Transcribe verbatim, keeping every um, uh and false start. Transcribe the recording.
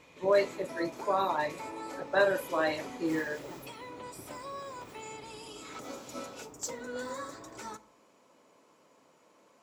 boy could reply, a butterfly appeared.